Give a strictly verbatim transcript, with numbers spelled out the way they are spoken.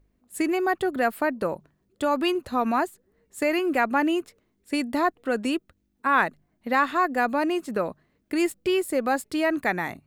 ᱥᱤᱱᱮᱢᱟᱴᱳᱜᱨᱟᱯᱷᱟᱨ ᱫᱚ ᱴᱚᱵᱤᱱ ᱛᱷᱚᱢᱟᱥ, ᱥᱮᱨᱮᱧ ᱜᱟᱵᱟᱱᱤᱡ ᱥᱤᱫᱫᱟᱨᱛᱷᱚ ᱯᱨᱚᱫᱤᱯ ᱟᱨ ᱨᱟᱦᱟ ᱜᱟᱵᱟᱱᱤᱡ ᱫᱚ ᱠᱨᱤᱥᱴᱤ ᱥᱮᱵᱟᱥᱴᱤᱭᱟᱱ ᱠᱟᱱᱟᱭ ᱾